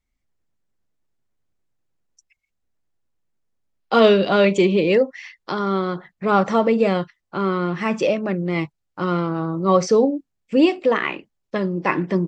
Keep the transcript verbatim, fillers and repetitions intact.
ừ ừ chị hiểu. Ờ, rồi thôi bây giờ ờ, hai chị em mình nè, ờ, ngồi xuống viết lại từng tặng từng